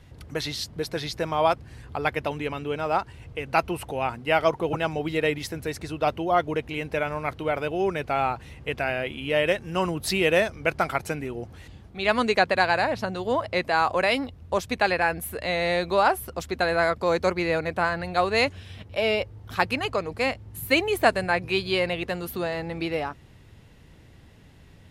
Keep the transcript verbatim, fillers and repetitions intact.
beste sistema bat aldaketa handi eman duena da, e, datuzkoa. Ja gaurko egunean mobilera iristen zaizkizu datuak, gure klientera non hartu behar dugun, eta, eta ia ere, non utzi ere, bertan jartzen digu. Miramondik atera gara, esan dugu, eta orain ospitalerantz e, goaz, ospitalerako etorbide honetan gaude. E, jakin nahiko nuke, zein izaten da gehien egiten duzuen bidea?